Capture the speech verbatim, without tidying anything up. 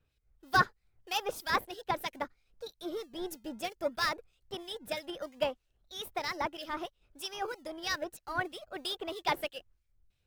ਵਾਹ, ਮੈਂ ਵਿਸ਼ਵਾਸ ਨਹੀਂ ਕਰ ਸਕਦਾ ਕਿ ਇਹ ਬੀਜ ਬੀਜਣ ਤੋਂ ਬਾਅਦ ਕਿੰਨੀ ਜਲਦੀ ਉੱਗ ਗਏ। ਇਸ ਤਰ੍ਹਾਂ ਲੱਗ ਰਿਹਾ ਹੈ ਜਿਵੇਂ ਉਹ ਦੁਨੀਆ ਵਿੱਚ ਆਉਣ ਦੀ ਉਡੀਕ ਨਹੀਂ ਕਰ ਸਕੇ।